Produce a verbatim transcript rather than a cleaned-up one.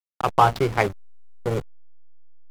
Apache Hybrid